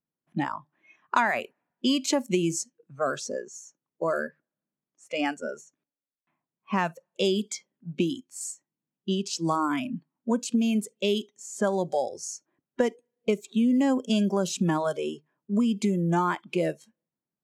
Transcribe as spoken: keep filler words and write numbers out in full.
now. All right. Each of these verses or stanzas have eight beats, each line, which means eight syllables. But if you know English melody, we do not give